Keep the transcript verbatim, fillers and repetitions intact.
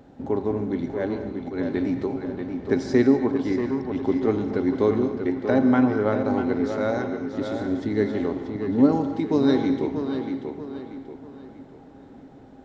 un cordón umbilical con el delito. Tercero, porque el control del territorio está en manos de bandas organizadas, y eso significa que los nuevos tipos de delitos